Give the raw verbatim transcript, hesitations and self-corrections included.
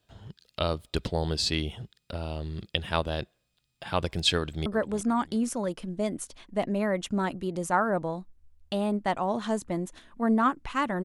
of diplomacy um, and how that how the conservative media... Margaret was not easily convinced that marriage might be desirable and that all husbands were not patterned